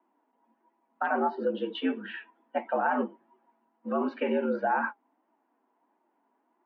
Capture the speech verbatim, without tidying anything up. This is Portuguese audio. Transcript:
Para nossos objetivos, é claro, vamos querer usar